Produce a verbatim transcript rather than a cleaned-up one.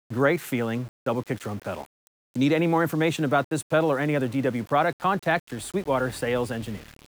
Great feeling double kick drum pedal. If you need any more information about this pedal or any other D W product, contact your Sweetwater sales engineer.